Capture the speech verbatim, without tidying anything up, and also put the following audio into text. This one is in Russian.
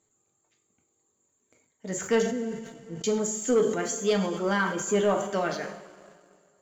Расскажи, почему суд по всем углам и Серов тоже.